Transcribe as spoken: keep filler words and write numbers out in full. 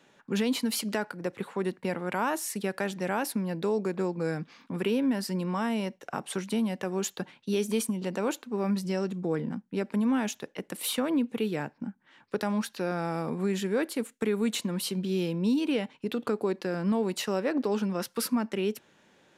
Женщина всегда, когда приходит первый раз, я каждый раз, у меня долгое-долгое время занимает обсуждение того, что я здесь не для того, чтобы вам сделать больно. Я понимаю, что это все неприятно, потому что вы живете в привычном себе мире, и тут какой-то новый человек должен вас посмотреть.